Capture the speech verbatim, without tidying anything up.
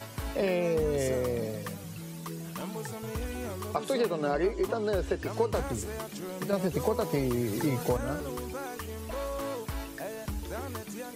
Ε, αυτό για τον Άρη ήταν θετικότατη, ήταν θετικότατη η εικόνα.